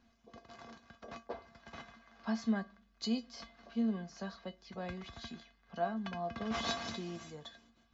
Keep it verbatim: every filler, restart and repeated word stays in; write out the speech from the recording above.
посмотреть фильм захватывающий про молодой триллер